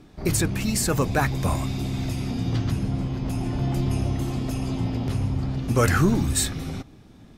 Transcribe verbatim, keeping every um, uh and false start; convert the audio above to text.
It's a piece of a backbone. But whose?